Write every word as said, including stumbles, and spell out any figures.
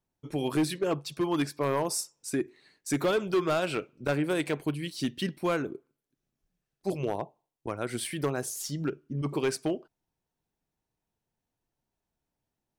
pour résumer un petit peu mon expérience, c'est, c'est quand même dommage d'arriver avec un produit qui est pile poil pour moi. Voilà, je suis dans la cible, il me correspond.